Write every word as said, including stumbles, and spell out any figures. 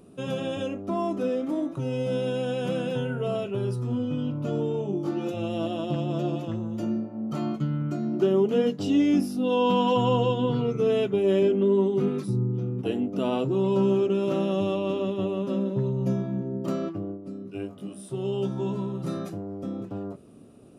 Cuerpo de mujer, rara escultura de un hechizo de Venus tentadora. De tus ojos